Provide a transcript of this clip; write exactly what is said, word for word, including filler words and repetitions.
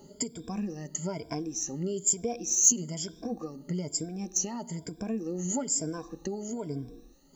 Ты тупорылая тварь, Алиса. Умнее тебя из Сири даже Google. Блять, у меня театры тупорылые. Уволься нахуй, ты уволен.